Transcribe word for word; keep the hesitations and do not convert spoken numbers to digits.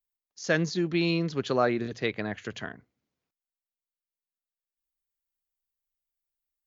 Senzu beans, which allow you to take an extra turn.